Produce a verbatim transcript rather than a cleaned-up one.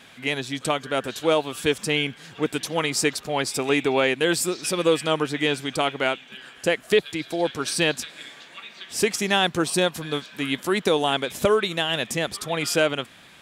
Again, as you talked about, the twelve of fifteen with the twenty-six points to lead the way. And there's some of those numbers, again, as we talk about Tech, fifty-four percent, sixty-nine percent from the, the free throw line, but thirty-nine attempts, twenty-seven of